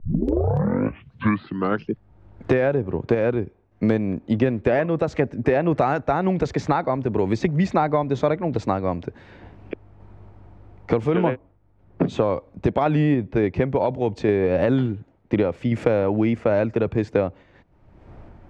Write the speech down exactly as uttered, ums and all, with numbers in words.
Det er mærkeligt. Det er det, bro. Det er det. Men igen, der er, noget, der, skal, der, er noget, der, er, der er nogen, der skal snakke om det, bro. Hvis ikke vi snakker om det, så er der ikke nogen, der snakker om det. Kan du følge mig? Så det er bare lige et uh, kæmpe opråb til alle de der FIFA, UEFA, alt det der pis der.